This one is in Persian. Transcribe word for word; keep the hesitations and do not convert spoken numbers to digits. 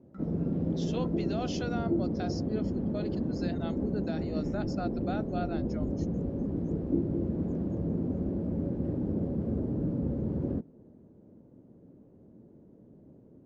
صبح بیدار شدم با تصویر فوتبالی که تو ذهنم بود ده یازده ساعت بعد باید انجام میشد.